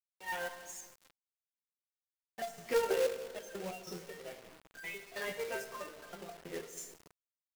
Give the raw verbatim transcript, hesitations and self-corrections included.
as, as good as the ones who've been there, right? And I think that's what it is.